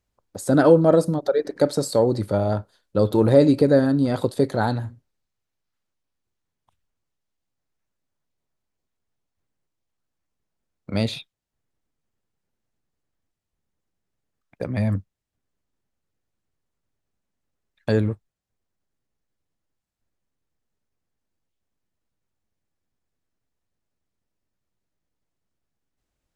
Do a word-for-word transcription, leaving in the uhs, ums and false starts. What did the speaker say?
بس انا اول مره اسمع طريقه الكبسه السعودي، فلو تقولها لي كده يعني اخد فكره عنها. ماشي. تمام. حلو.